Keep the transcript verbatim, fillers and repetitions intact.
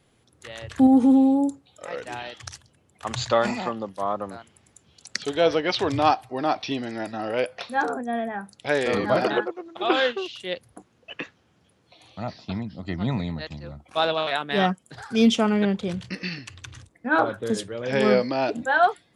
Dead. Ooh. I died. I'm starting from the bottom. So guys, I guess we're not we're not teaming right now, right? No, no, no, no. Hey. No, no, no. Oh shit. We're not teaming. Okay, me and Liam are teaming. By the way, I'm out. Yeah, me and Sean are gonna team. No. Oh, really? Hey, uh, Matt. Bo?